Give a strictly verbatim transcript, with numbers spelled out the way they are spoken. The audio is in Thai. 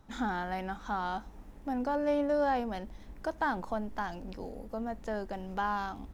หาอะไรนะคะมันก็เรื่อยๆเหมือนก็ต่างคนต่างอยู่ก็มาเจอกันบ้าง